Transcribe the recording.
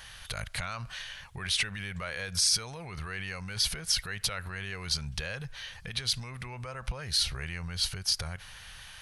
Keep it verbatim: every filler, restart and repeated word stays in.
dot com. We're distributed by Ed Silla with Radio Misfits. Great Talk Radio isn't dead. It just moved to a better place. Radio Misfits dot com.